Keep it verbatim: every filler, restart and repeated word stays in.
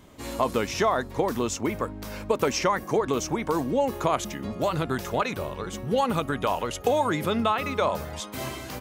of the Shark Cordless Sweeper. But the Shark Cordless Sweeper won't cost you one hundred twenty dollars, one hundred dollars, or even ninety dollars.